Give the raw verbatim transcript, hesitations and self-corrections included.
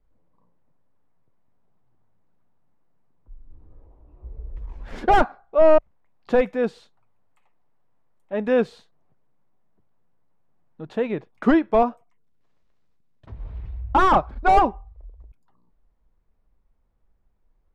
Ah! Oh! Take this. And this. No, take it. Creeper! Ah! No!